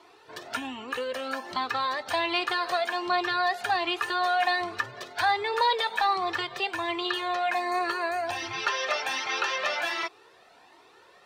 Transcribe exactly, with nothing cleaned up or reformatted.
ಮೂರು ರೂಪವ ತಳೆದ ಹನುಮನ ಸ್ಮರಿಸೋಣ, ಹನುಮನ ಪಾದಕ್ಕೆ ಮಣಿಯೋಣ.